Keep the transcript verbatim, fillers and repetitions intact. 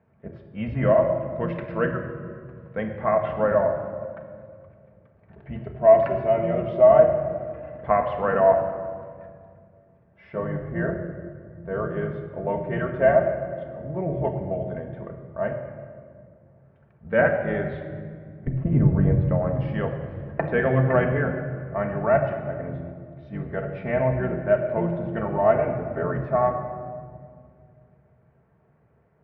It's easy off, you push the trigger, the thing pops right off. Repeat the process on the other side, pops right off. Show you here, there is a locator tab, a little hook molded into it, right? That is the key to reinstalling the shield. Take a look right here on your ratchet mechanism. See, we've got a channel here that that post is going to ride in at the very top.